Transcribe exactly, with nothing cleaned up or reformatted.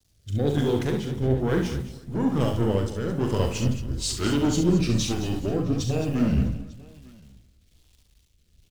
Multi-location corporation. Rucon provides bandwidth options with scalable solutions for both large and small needs.